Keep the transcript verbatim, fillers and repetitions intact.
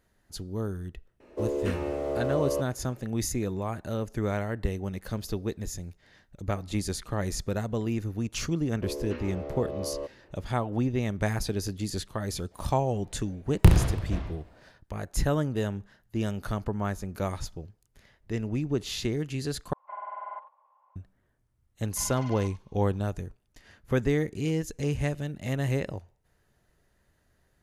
God's word with them. I know it's not something we see a lot of throughout our day when it comes to witnessing about Jesus Christ, but I believe if we truly understood the importance of how we, the ambassadors of Jesus Christ, are called to witness to people by telling them the uncompromising gospel, then we would share Jesus Christ in some way or another. For there is a heaven and a hell.